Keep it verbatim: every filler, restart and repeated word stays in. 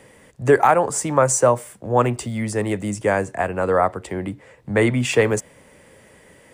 There, I don't see myself wanting to use any of these guys at another opportunity. Maybe Sheamus